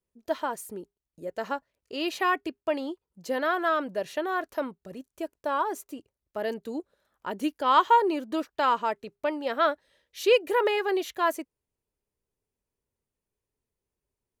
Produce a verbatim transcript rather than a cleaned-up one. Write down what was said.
क्षुब्धः अस्मि यतः एषा टिप्पणी जनानां दर्शनार्थं परित्यक्ता अस्ति, परन्तु अधिकाः निर्दुष्टाः टिप्पण्यः शीघ्रमेव निष्कासि